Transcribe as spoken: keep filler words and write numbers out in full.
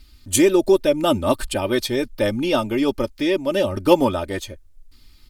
જે લોકો તેમના નખ ચાવે છે તેમની આંગળીઓ પ્રત્યે મને અણગમો લાગે છે.